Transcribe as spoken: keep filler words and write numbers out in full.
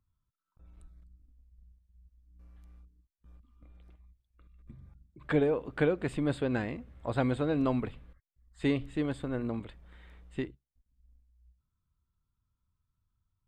Creo, creo que sí me suena, ¿eh? O sea, me suena el nombre. Sí, sí me suena el nombre. Sí,